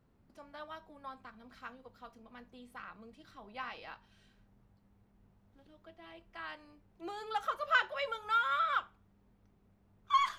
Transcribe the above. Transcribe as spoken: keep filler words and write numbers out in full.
จำได้ว่ากูนอนตักน้ำค้างอยู่กับเขาถึงประมาณตีสามมึงที่เขาใหญ่อะแล้วเราก็ได้กันมึงแล้วเขาจะพากูไปเมืองนอก